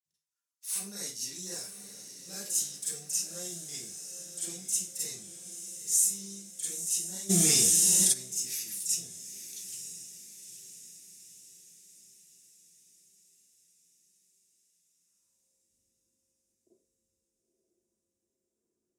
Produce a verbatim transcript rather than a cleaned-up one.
fún Nàìjíríà láti twenty-nine May twenty ten sí twenty-nine May twenty fifteen.